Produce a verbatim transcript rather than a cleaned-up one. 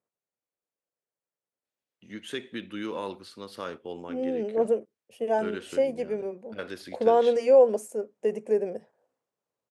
Yüksek bir duyu algısına sahip olman Hımm, o gerekiyor. za ş yani, Öyle şey söyleyeyim gibi yani, mi bu? perdesi gitar Kulağının için. iyi olması dedikleri mi?